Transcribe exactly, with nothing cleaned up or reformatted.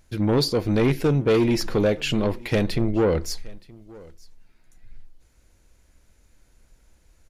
most of Nathan Bailey's collection of canting words.